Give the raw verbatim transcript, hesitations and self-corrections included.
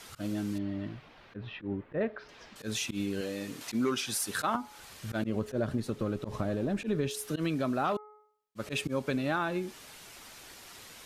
העניין איזשהו טקסט, איזושהי תמלול של שיחה, ואני רוצה להכניס אותו לתוך ה-אל אל אם שלי, ויש סטרימינג גם לאודיו, מבקש מ-OpenAI,